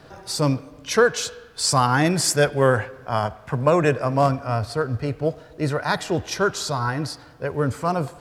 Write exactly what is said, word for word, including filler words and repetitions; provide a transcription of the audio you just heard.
some church signs that were uh, promoted among uh, certain people. These were actual church signs that were in front of